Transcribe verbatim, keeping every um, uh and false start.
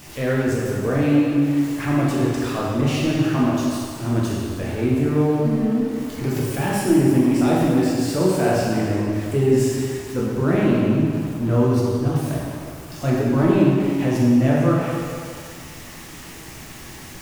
areas of the brain, how much of it's cognition, how much is, how much is behavioral. Mm-hmm. Because the fascinating thing is, I think this is so fascinating, is the brain knows nothing. Like the brain has never,